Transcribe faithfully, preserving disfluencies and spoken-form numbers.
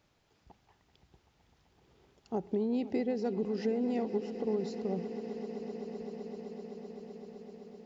отмени перезагружение устройства